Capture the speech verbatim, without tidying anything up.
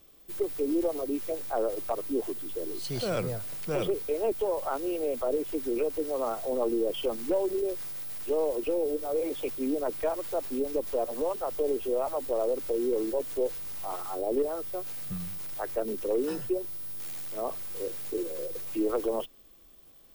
que dieron origen al Partido Justicialista. Sí, claro, claro. Entonces, en esto a mí me parece que yo tengo una, una obligación doble. Yo yo una vez escribí una carta pidiendo perdón a todos los ciudadanos por haber pedido el voto a, a la Alianza, mm. acá en mi provincia, ¿no? Este, y reconocer